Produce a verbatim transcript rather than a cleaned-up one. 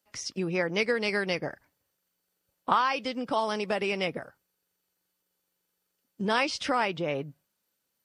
you hear nigger, nigger, nigger. I didn't call anybody a nigger. Nice try, Jade.